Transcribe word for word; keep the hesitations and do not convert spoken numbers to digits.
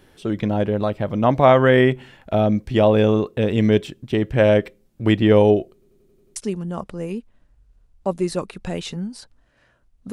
So you can either like have a NumPy array, um, P L L uh, image, JPEG, video. Monopoly of these occupations.